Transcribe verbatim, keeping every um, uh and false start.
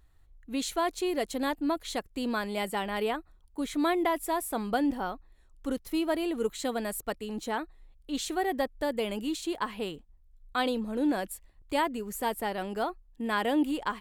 विश्वाची रचनात्मक शक्ती मानल्या जाणाऱ्या कुष्मांडाचा संबंध पृथ्वीवरील वृक्षवनस्पतींच्या ईश्वरदत्त देणगीशी आहे आणि म्हणूनच त्या दिवसाचा रंग नारंगी आहे.